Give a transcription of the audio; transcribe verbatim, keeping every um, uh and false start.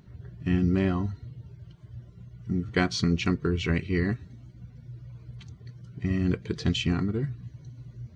and male. We've got some jumpers right here and a potentiometer.